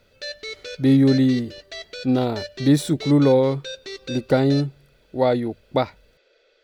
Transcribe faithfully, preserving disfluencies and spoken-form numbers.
Beyoli na besuk lolo likayi wayuk pah.